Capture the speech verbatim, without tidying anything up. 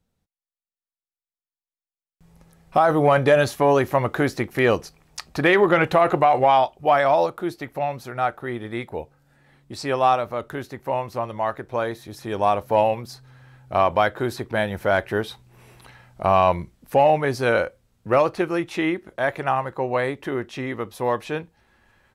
Hi everyone, Dennis Foley from Acoustic Fields. Today we're going to talk about why all acoustic foams are not created equal. You see a lot of acoustic foams on the marketplace. You see a lot of foams uh, by acoustic manufacturers. Um, foam is a relatively cheap, economical way to achieve absorption.